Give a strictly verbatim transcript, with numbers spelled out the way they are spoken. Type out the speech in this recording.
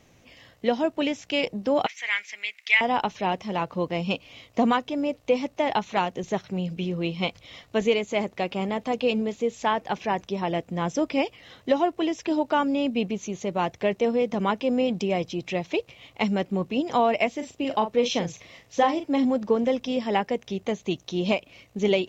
Lahore police के दो अफसरान समेत ग्यारह अफराद हलाक हो गए हैं। धमाके में तिहत्तर अफराद जख्मी भी हुए हैं। वजीर सेहत का कहना था कि इनमें से सात अफराद की हालत नाजुक है। लाहौर पुलिस के हुकाम ने बीबीसी से बात करते हुए धमाके में डीआईजी ट्रैफिक अहमद मुबीन और एसएसपी ऑपरेशंस जाहिद महमूद गोंदल की हलाकत की तस्दीक की है। जिला